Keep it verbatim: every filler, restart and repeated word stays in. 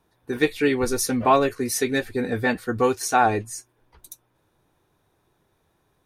The victory was a symbolically significant event for both sides.